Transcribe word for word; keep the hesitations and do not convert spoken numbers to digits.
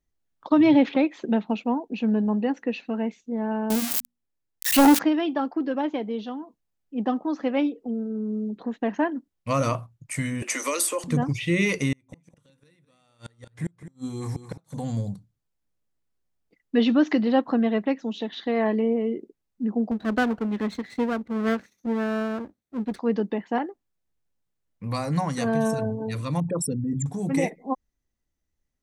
premier réflexe, bah, franchement, je me demande bien ce que je ferais si, heu, genre on se réveille d'un coup, de base, il y a des gens et d'un coup on se réveille, on trouve personne, Voilà, tu tu vas le soir c'est te ça? coucher et quand tu te réveilles, bah, il y a plus que vous quatre dans le monde. Bah, je suppose que déjà premier réflexe, on chercherait à aller vu qu'on comprend pas, donc on irait chercher voir pour voir si, heu, on peut trouver d'autres personnes. Bah, non, il y a personne, il y a Heu, vraiment personne. Mais du coup, OK, mais on